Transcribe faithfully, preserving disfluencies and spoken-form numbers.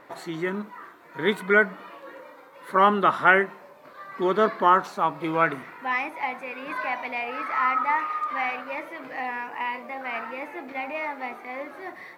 oxygen, rich blood from the heart to other parts of the body. Veins, arteries, capillaries are the various uh, are the various blood vessels